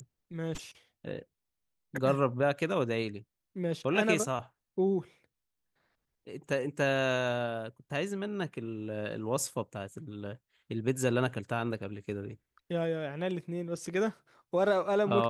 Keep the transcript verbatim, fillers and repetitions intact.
ماشي. آه، جرب بقى كده وادعي لي. ماشي بقول لك انا ايه بقى. صح؟ قول. انت انت كنت عايز منك ال... الوصفة بتاعت ال... البيتزا اللي انا اكلتها عندك قبل كده دي. يا يا يعني الاتنين بس كده، ورقة وقلم اه.